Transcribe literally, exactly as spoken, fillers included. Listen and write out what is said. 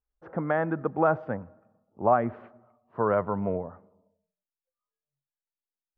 commanded the blessing, life forevermore.